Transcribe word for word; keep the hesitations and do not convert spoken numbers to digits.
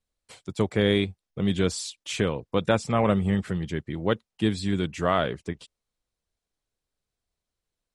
it's okay. Let me just chill. But that's not what I'm hearing from you, J P. What gives you the drive to